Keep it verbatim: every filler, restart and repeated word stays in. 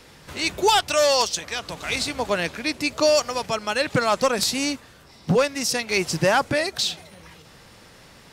Y cuatro. Se queda tocadísimo con el crítico. No va a palmar él, pero la torre sí. Buen disengage de Apex.